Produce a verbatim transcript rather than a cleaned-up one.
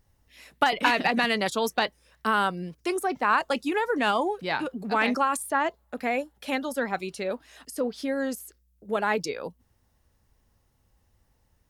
But uh, I meant initials, but um, things like that. Like, you never know. Yeah. Wine okay. glass set. Okay. Candles are heavy too. So here's what I do.